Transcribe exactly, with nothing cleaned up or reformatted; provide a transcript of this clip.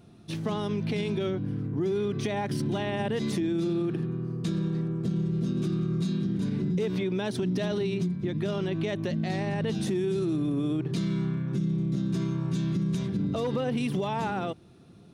From Kangaroo Jack's latitude. If you mess with Deli, you're gonna get the attitude. Oh, but he's wild.